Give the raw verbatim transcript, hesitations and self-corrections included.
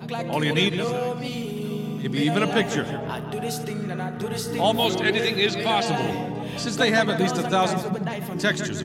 All you need, maybe even a picture. Almost anything is possible, since they have at least a thousand textures.